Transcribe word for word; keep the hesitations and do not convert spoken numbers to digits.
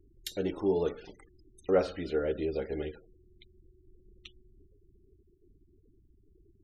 any cool like recipes or ideas I can make.